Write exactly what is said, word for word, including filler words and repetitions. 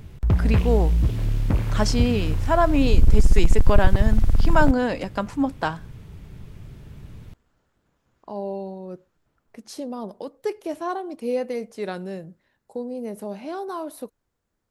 그리고 다시 사람이 될 수 있을 거라는 희망을 약간 품었다. 어, 그치만 어떻게 사람이 돼야 될지라는 고민에서 헤어나올 수